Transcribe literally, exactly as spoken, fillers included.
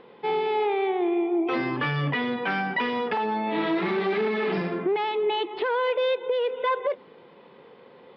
मैंने छोड़ दी सब